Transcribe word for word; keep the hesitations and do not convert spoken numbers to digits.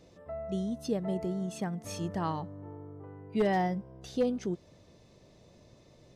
李姐妹的意向祈祷，愿天主